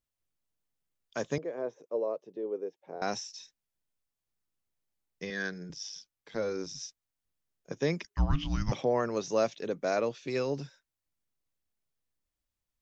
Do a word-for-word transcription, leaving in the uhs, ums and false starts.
I think it has a lot to do with his past. And because I think originally the horn was left at a battlefield.